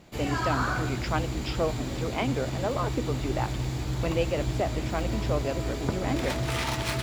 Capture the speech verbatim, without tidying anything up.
things done because you're trying to control him through anger. And a lot of people do that. When they get upset, they're trying to control the other person through anger.